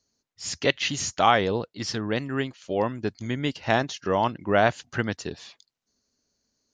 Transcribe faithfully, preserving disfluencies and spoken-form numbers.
SketchyStyle is a rendering form that mimic hand-drawn graph primitive.